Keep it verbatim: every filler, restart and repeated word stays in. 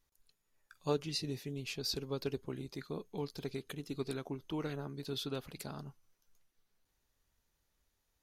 Oggi si definisce osservatore politico, oltre che critico della cultura in ambito sudafricano.